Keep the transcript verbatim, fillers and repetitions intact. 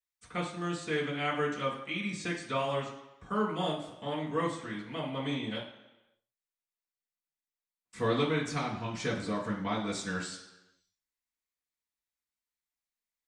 Customers save an average of eighty-six dollars per month on groceries. Mamma mia. For a limited time, Home Chef is offering my listeners